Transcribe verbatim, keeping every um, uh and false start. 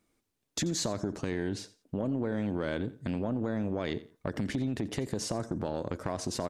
Two soccer players, one wearing red and one wearing white, are competing to kick a soccer ball across a soccer